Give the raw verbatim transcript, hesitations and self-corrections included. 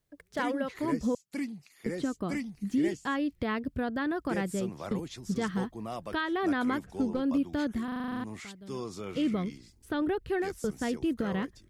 ଚାଉଳକୁ ଭୋଜକ GI tag ପ୍ରଦାନ କରାଯାଇଛି, ଯାହା କାଲା ନାମକ ସୁଗନ୍ଧିତ ଧାନ ଏବଂ ସଂରକ୍ଷଣ ସୋସାଇଟି ଦ୍ୱାରା